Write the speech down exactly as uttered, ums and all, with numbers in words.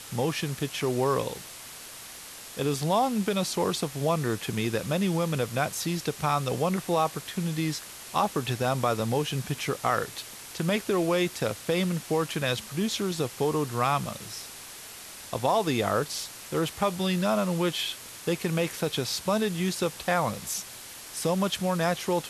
motion picture world. It has long been a source of wonder to me that many women have not seized upon the wonderful opportunities offered to them by the motion picture art to make their way to fame and fortune as producers of photodramas. Of all the arts, there is probably none on which they can make such a splendid use of talents, so much more natural